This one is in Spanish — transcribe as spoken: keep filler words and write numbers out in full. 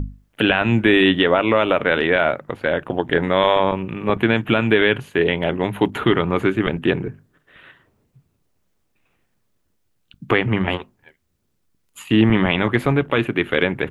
plan de llevarlo a la realidad. O sea, como que no, no tienen plan de verse en algún futuro. No sé si me entiendes. Pues me imagino, sí, me imagino que son de países diferentes,